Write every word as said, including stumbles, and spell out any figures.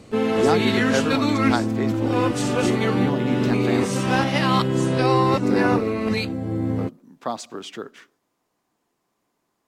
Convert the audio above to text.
Now you get everyone who's tied faithful. You only need ten families. A prosperous church.